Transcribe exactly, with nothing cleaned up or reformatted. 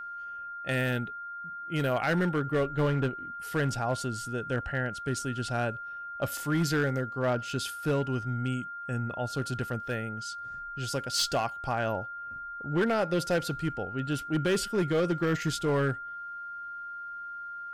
And, you know, I remember gro- going to friends' houses that their parents basically just had a freezer in their garage just filled with meat and all sorts of different things. Just like a stockpile. We're not those types of people. We just, we basically go to the grocery store,